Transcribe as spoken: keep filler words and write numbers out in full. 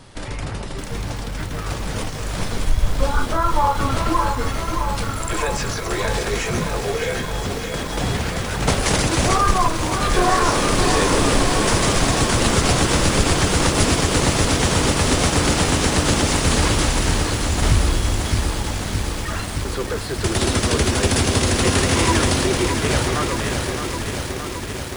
Defense system reactivation aborted. Let's hope that system is just